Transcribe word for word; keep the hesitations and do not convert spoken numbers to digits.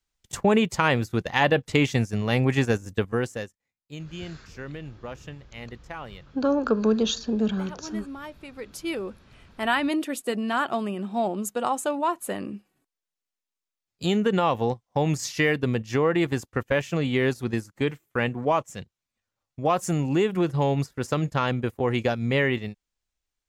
twenty times with adaptations in languages as diverse as Indian, German, Russian, and Italian. Долго будешь собираться. That one is my favorite too. And I'm interested not only in Holmes, but also Watson. In the novel, Holmes shared the majority of his professional years with his good friend Watson. Watson lived with Holmes for some time before he got married in